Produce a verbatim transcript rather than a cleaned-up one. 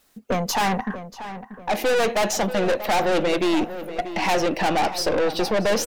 in China. In China. I feel like that's something that probably maybe hasn't come up, so it was just one of those